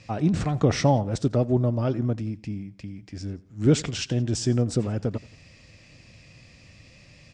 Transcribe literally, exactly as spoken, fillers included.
in Francorchamps, weißt du, da wo normal immer die, die, die, diese Würstelstände sind und so weiter, da